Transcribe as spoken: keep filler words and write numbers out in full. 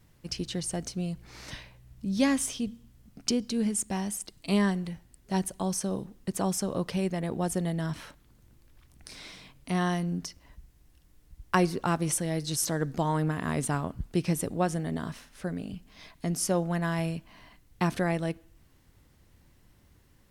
The teacher said to me, yes, he did do his best, and that's also, it's also okay that it wasn't enough. And I obviously, I just started bawling my eyes out because it wasn't enough for me. And so when I, after I like